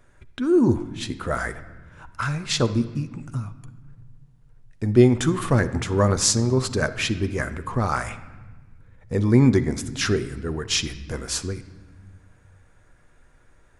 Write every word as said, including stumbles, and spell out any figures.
"Do," she cried. "I shall be eaten up." And being too frightened to run a single step, she began to cry, and leaned against the tree under which she had been asleep.